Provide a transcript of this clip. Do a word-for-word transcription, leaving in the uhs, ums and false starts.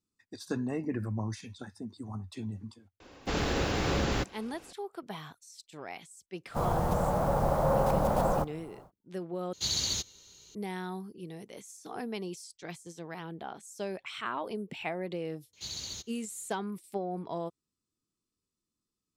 It's the negative emotions I think you want to tune into. And let's talk about stress, because, you know, the world now, you know, there's so many stresses around us. So how imperative is some form of